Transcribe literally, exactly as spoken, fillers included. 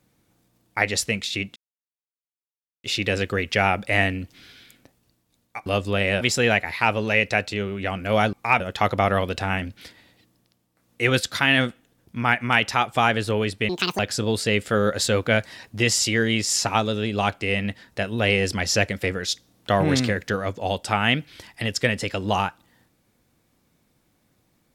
I just think she she does a great job. And I love Leia. Obviously, like, I have a Leia tattoo. Y'all know I, I talk about her all the time. It was kind of, my, my top five has always been kind of flexible, save for Ahsoka. This series solidly locked in that Leia is my second favorite Star Wars mm. character of all time. And it's going to take a lot